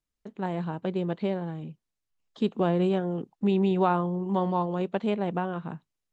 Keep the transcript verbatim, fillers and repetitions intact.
อะไรอะคะไปเรียนประเทศอะไรคิดไว้หรือยังมีมีวางมองมองไว้ประเทศอะไรบ้างอะคะ